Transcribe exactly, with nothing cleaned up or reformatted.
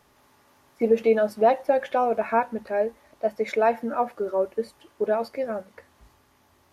Sie bestehen aus Werkzeugstahl oder Hartmetall, das durch Schleifen aufgeraut ist, oder aus Keramik.